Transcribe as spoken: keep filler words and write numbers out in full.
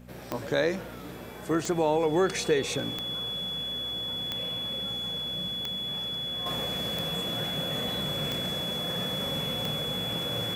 Okay, first of all, a workstation.